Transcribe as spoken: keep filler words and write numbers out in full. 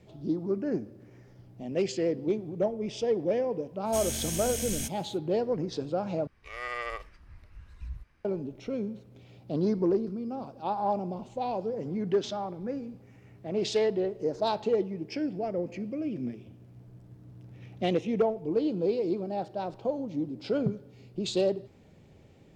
ye will do. And they said, we, don't we say, well, that thou art a Samaritan and hast the devil? He says, I have telling the truth, and you believe me not. I honor my Father, and you dishonor me. And he said, if I tell you the truth, why don't you believe me? And if you don't believe me, even after I've told you the truth, he said,